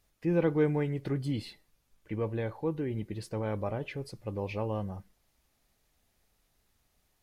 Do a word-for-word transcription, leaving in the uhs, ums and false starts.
Ты, дорогой мой, не трудись, — прибавляя ходу и не переставая оборачиваться, продолжала она.